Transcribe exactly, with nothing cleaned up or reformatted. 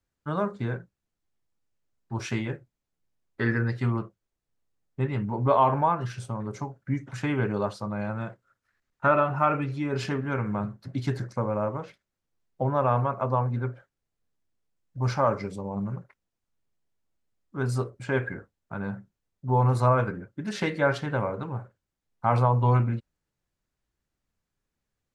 Diyorlar ki bu şeyi ellerindeki bu ne diyeyim bu bir armağan işi sonunda çok büyük bir şey veriyorlar sana yani. Her an her bilgiye erişebiliyorum ben iki tıkla beraber. Ona rağmen adam gidip boşa harcıyor zamanını ve z- şey yapıyor. Hani bu ona zarar veriyor. Bir de şey gerçeği de var değil mi? Her zaman doğru bilgi